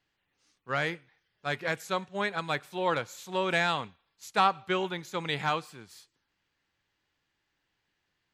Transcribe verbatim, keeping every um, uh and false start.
right? Like at some point, I'm like, Florida, slow down. Stop building so many houses.